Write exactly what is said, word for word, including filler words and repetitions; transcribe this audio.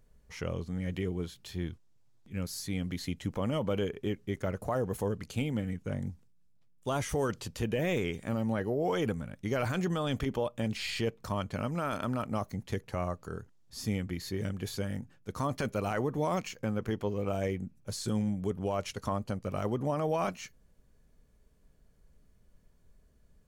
shows, and the idea was to, you know, C N B C two point oh, but it, it, it got acquired before it became anything. Flash forward to today, and I'm like, wait a minute. You got one hundred million people and shit content. I'm not I'm not knocking TikTok or C N B C. I'm just saying the content that I would watch and the people that I assume would watch the content that I would want to watch